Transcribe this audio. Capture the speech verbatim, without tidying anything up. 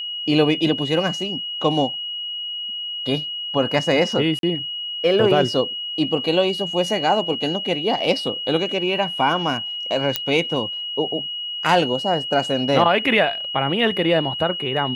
Y lo, vi- y lo pusieron así, como, ¿qué? ¿Por qué hace eso? Sí, sí, Él lo total. hizo, y porque él lo hizo fue cegado, porque él no quería eso. Él lo que quería era fama, el respeto, u- u- algo, ¿sabes? No, Trascender. él quería, para mí él quería demostrar que era